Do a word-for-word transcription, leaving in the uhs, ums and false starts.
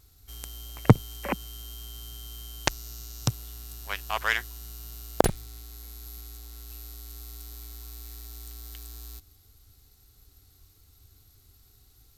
Wait, operator.